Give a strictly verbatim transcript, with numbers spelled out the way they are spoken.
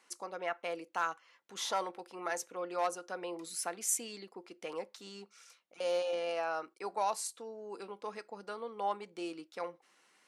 Quando a minha pele tá puxando um pouquinho mais para oleosa, eu também uso salicílico, que tem aqui. É, eu gosto, eu não tô recordando o nome dele, que é um